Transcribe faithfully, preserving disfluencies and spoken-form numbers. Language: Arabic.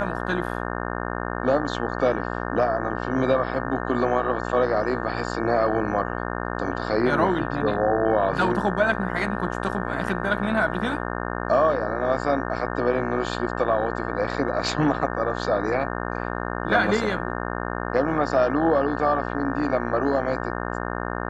مختلف؟ لا مش مختلف، لا انا الفيلم ده بحبه، كل مرة بتفرج عليه بحس انها اول مرة. انت متخيل يا من راجل كتر ما يعني هو لو عظيم؟ بتاخد بالك من حاجات ما كنتش بتاخد اخد بالك منها قبل كده؟ اه يعني انا مثلا اخدت بالي ان نور الشريف طلع واطي في الاخر عشان ما اعترفش عليها. لا لما ليه يا ابني؟ سألوه يا ابني، ما سألوه قالوا تعرف مين دي لما روقا ماتت،